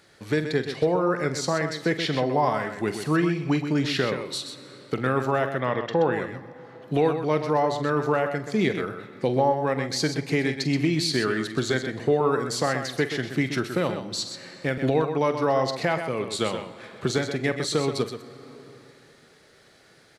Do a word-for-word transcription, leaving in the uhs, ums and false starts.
Vintage horror and science fiction alive with three weekly shows: the Nerve-Rackin' Auditorium, Lord Bloodraw's Nerve-Rackin' Theater, the long-running syndicated T V series presenting horror and science fiction feature films, and Lord Bloodraw's Cathode Zone, presenting episodes of